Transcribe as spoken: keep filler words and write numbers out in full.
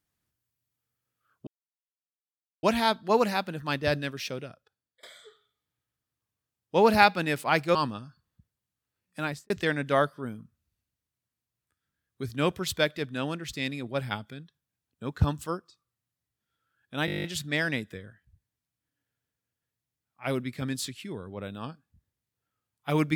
What hap- What would happen if my dad never showed up? What would happen if I go to Mama and I sit there in a dark room with no perspective, no understanding of what happened, no comfort, and I just marinate there? I would become insecure, would I not? I would